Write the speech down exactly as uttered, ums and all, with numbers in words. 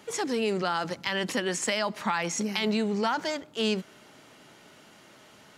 Something you love and it's at a sale price, yeah. and you love it even